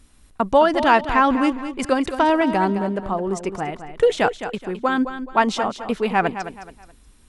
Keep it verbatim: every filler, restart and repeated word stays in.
A boy that I've palled with is going to fire a gun when the poll is declared. Two shots if we've won, one shot if we haven't.